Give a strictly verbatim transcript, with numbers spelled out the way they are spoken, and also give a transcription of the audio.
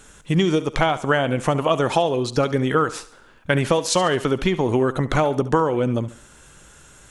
He knew that the path ran in front of other hollows dug in the earth, and he felt sorry for the people who were compelled to burrow in them.